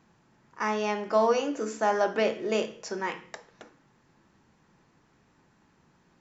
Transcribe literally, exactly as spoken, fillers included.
I am going to celebrate late tonight